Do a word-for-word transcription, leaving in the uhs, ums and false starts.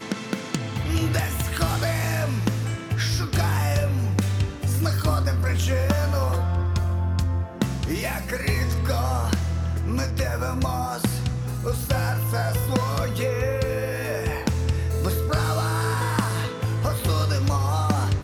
Десь ходим, шукаєм, знаходим причину, як рідко ми дивимось у серце своє.